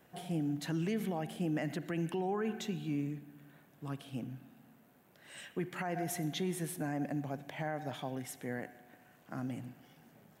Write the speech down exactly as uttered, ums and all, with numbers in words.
him, to live like him, and to bring glory to you like him. We pray this in Jesus' name and by the power of the Holy Spirit. Amen.